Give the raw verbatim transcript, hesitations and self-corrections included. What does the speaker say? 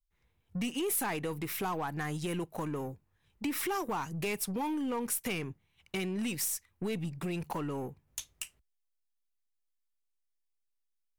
The inside of the flower na yellow color. The flower gets one long stem and leaves wey be green color.